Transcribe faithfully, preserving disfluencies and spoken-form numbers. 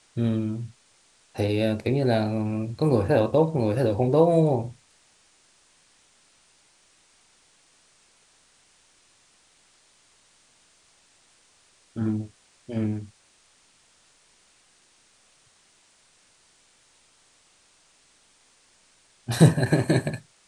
Ừ. Thì ờ, kiểu như là có người thái độ tốt, có người thái độ không tốt đúng không? Ừ. Ừ.